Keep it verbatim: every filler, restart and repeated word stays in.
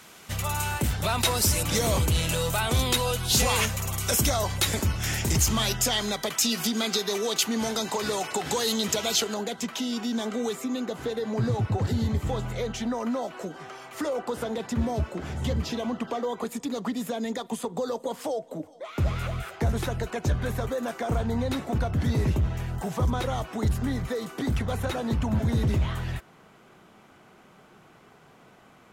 Yo, let's go. It's my time na pa T V manje they watch me monga nkoloko. Going international ngati kidi na nguwe sininga fere muloko. Hii ni first entry no noku. Flow ko sangati moku. Game chira muntu palo kwa sitinga gwidizane nga kusogolo kwa foku. Kalusaka kachapesa vena karani ngeni kukapiri. Kuva marapu it's me they pick basala ni tumwili.